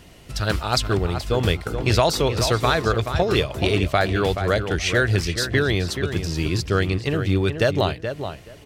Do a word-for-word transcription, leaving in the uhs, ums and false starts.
Time Oscar-winning filmmaker. He's also a survivor of polio. The eighty-five-year-old director shared his experience with the disease during an interview with Deadline.